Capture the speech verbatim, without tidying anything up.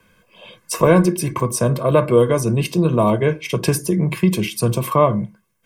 Zweiundsiebzig Prozent aller Bürger sind nicht in der Lage, Statistiken kritisch zu hinterfragen.